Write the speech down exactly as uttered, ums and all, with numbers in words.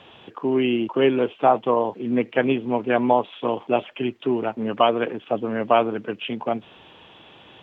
per cui quello è stato il meccanismo che ha mosso la scrittura. Mio padre è stato mio padre per cinquanta anni.